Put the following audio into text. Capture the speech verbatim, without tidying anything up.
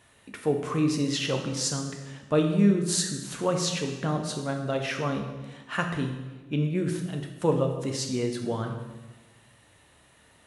For praises shall be sung by youths who thrice shall dance around thy shrine, happy in youth and full of this year's wine.